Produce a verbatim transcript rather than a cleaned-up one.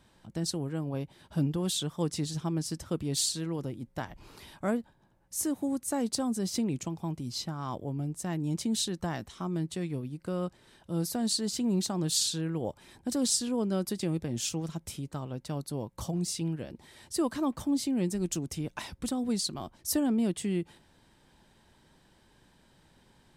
但是我认为很多时候其实他们是特别失落的一代，而似乎在这样子的心理状况底下，我们在年轻世代他们就有一个呃，算是心灵上的失落。那这个失落呢，最近有一本书他提到了，叫做空心人。所以我看到空心人这个主题，哎，不知道为什么，虽然没有去